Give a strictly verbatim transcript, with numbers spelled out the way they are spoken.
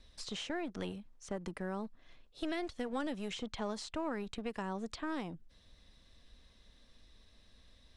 "Most assuredly," said the girl. "He meant that one of you should tell a story to beguile the time."